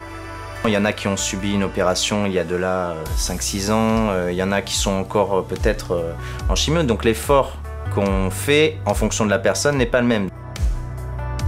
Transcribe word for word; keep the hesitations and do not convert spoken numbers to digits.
Il y en a qui ont subi une opération il y a de là cinq six ans, il y en a qui sont encore peut-être en chimio, donc l'effort qu'on fait en fonction de la personne n'est pas le même.